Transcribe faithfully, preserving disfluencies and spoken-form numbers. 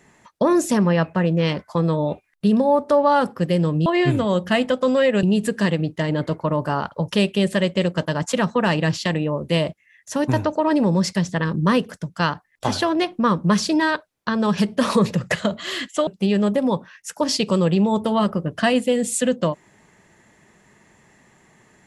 音声もやっぱりね、このリモートワークでのこういうのを買い整える耳疲れみたいなところが、を経験されている方がちらほらいらっしゃるようで、そういったところにももしかしたらマイクとか、多少ね、まあマシなあのヘッドホンとかそうっていうのでも少しこのリモートワークが改善すると